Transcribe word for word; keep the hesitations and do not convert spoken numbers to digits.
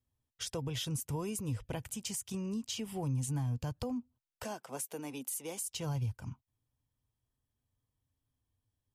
что большинство из них практически ничего не знают о том, как восстановить связь с человеком.